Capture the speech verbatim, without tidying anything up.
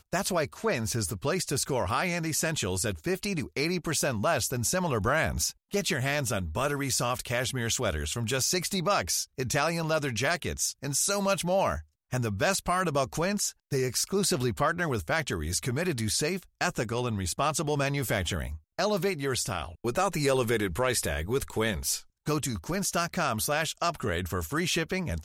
That's why Quince is the place to score high-end essentials at fifty to eighty percent less than similar brands. Get your hands on buttery soft cashmere sweaters from just sixty bucks, Italian leather jackets, and so much more. And the best part about Quince, they exclusively partner with factories committed to safe, ethical, and responsible manufacturing. Elevate your style without the elevated price tag with Quince. Go to quince.com slash upgrade for free shipping and